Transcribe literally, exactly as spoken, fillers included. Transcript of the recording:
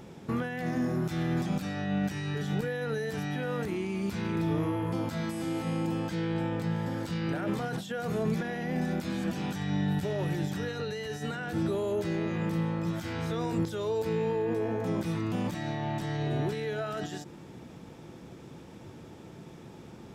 Man, his will is pure evil. Not much of a man, for his will is not gold. So I'm told we are just